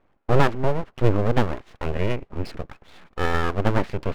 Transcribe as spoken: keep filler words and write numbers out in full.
Вона в науці, вона веселі, висока. Вона веселі